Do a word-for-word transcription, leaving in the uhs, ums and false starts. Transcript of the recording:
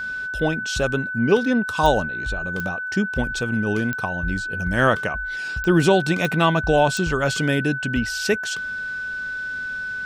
point seven million colonies out of about two point seven million colonies in America. The resulting economic losses are estimated to be six